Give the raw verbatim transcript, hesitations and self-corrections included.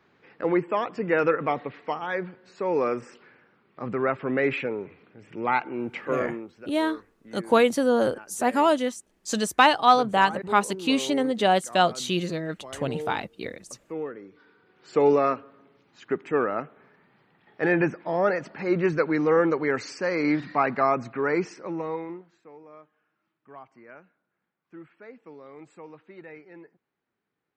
And we thought together about the five solas of the Reformation, these Latin terms. That yeah, according to the psychologist. So despite all of that, the prosecution and the judge felt she deserved twenty-five years. Authority, sola scriptura. And it is on its pages that we learn that we are saved by God's grace alone, sola gratia, through faith alone, sola fide, in